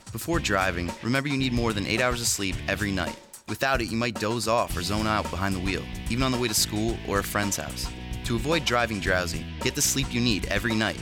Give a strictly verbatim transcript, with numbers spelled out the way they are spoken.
Before driving, remember you need more than eight hours of sleep every night. Without it, you might doze off or zone out behind the wheel, even on the way to school or a friend's house. To avoid driving drowsy, get the sleep you need every night